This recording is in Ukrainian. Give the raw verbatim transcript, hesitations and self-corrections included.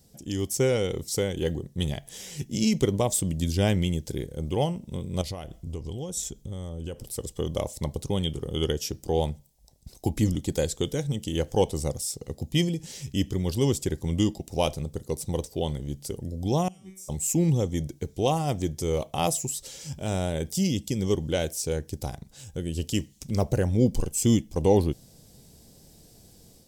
І оце все якби міняє. І придбав собі ді джей ай Mini три дрон. На жаль, довелось. Я про це розповідав на Патреоні, до речі, про купівлю китайської техніки. Я проти зараз купівлі і при можливості рекомендую купувати, наприклад, смартфони від Google, від Samsung, від Apple, від Asus, ті, які не виробляються Китаєм, які напряму працюють, продовжують